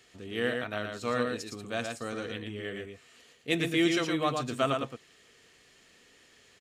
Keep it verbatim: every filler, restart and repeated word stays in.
the year, and our desire is to invest further in the area. In the future, we want to develop